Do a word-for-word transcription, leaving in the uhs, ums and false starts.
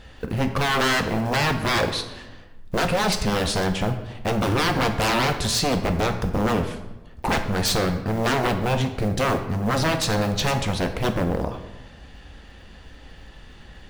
He called out in a loud voice, "Not hasty, O Sancho, and behold what thou art to see but not to believe. Quick, my son, and know what magic can do, and wizards and enchanters are capable of."